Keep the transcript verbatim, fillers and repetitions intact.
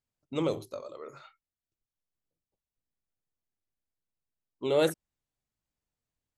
No me gustaba, la verdad. No es,